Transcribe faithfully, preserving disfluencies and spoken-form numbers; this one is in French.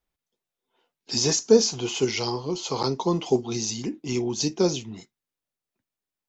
Les espèces de ce genre se rencontrent au Brésil et aux États-Unis.